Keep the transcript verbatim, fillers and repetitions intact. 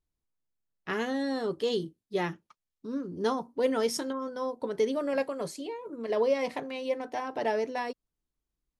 Ah, ok, ya. Mm, no, bueno, eso no, no, como te digo, no la conocía. Me la voy a dejarme ahí anotada para verla ahí.